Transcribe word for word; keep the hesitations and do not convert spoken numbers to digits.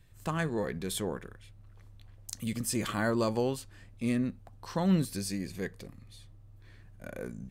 thyroid disorders. You can see higher levels in Crohn's disease victims. Uh,